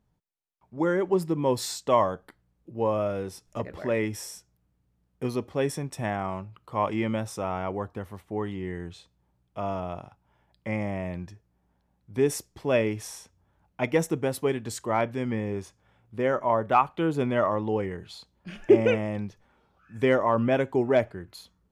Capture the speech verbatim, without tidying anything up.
Where it was the most stark was That's a a good word. place it was a place in town called E M S I. I I worked there for four years. Uh, and this place, I guess the best way to describe them is there are doctors and there are lawyers, and there are medical records.